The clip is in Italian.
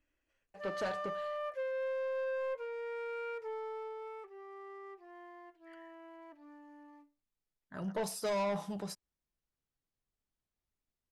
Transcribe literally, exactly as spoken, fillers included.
Certo, certo. È un posto, un posto